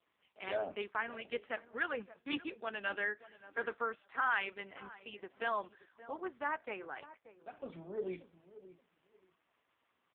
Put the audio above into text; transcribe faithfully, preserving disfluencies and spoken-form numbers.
And yeah. they finally get to really meet one another for the first time and, and see the film. What was that day like? That was really, really